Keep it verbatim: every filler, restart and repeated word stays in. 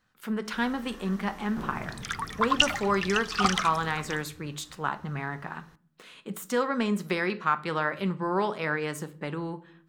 from the time of the Inca Empire, way before European colonizers reached Latin America. It still remains very popular in rural areas of Peru,